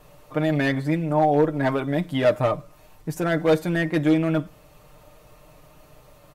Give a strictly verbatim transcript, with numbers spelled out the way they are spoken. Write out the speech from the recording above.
अपने magazine no और never में किया था। इस तरह का क्वेश्चन है कि जो इन्होंने